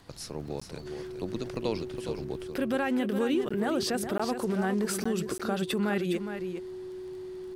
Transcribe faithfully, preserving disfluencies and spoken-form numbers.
з роботи, то буде продовжити цю роботу. Прибирання дворів – не лише справа комунальних служб, кажуть у мерії.